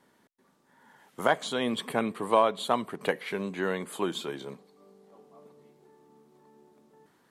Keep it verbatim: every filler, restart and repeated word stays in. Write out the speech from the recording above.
Vaccines can provide some protection during flu season.